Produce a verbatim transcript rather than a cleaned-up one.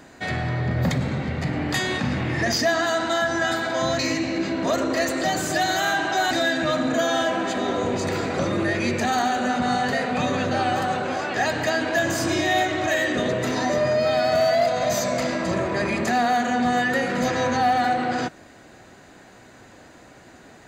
La llaman a morir porque está sábado en los ranchos con una guitarra mal empolvada, la cantan siempre los turbanos con una guitarra mal empolvada.